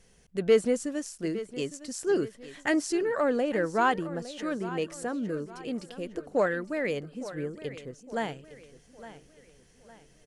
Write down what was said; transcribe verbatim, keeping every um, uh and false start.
The business of a sleuth is to sleuth, and sooner or later Roddy must surely make some move to indicate the quarter wherein his real interest lay.